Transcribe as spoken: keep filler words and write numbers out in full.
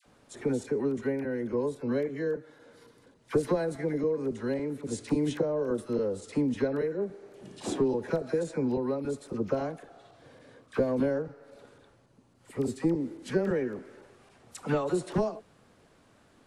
It's going to fit where the drain area goes. And right here, this line's going to go to the drain for the steam shower or to the steam generator. So we'll cut this and we'll run this to the back down there for the steam generator. Now this top